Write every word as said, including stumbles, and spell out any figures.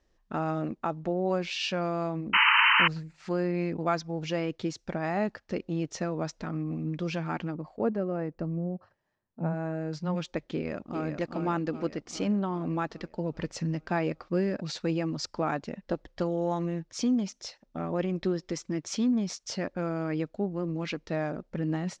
А, або ж е, ви, у вас був вже якийсь проект, і це у вас там дуже гарно виходило, і тому е, знову ж таки е, для команди буде цінно мати такого працівника, як ви, у своєму складі. Тобто м, цінність, е, орієнтуйтесь на цінність, е, яку ви можете принести